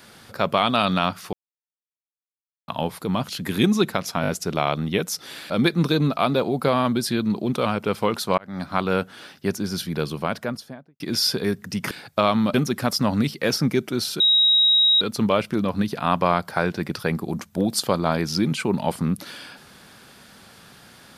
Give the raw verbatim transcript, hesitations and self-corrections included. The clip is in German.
Cabana-Nachfolger aufgemacht. Grinsekatz heißt der Laden jetzt. Äh, mittendrin an der Oker, ein bisschen unterhalb der Volkswagen-Halle. Jetzt ist es wieder soweit. Ganz fertig ist äh, die ähm, Grinsekatz noch nicht. Essen gibt es äh, zum Beispiel noch nicht, aber kalte Getränke und Bootsverleih sind schon offen.